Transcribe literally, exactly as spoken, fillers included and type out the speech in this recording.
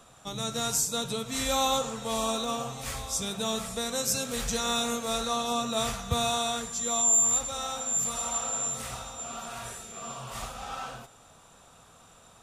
حالا دستتو بیار بالا صدات برسه به کربلا لبک یا ابوالفضل